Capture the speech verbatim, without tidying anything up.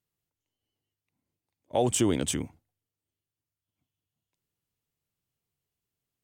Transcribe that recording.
og tyve enogtyve.